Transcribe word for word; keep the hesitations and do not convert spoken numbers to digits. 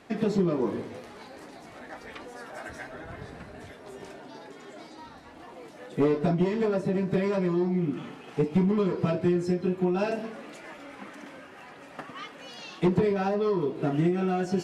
Esta es su labor. Eh, también le va a hacer entrega de un estímulo de parte del centro escolar, entregado también a la asesora.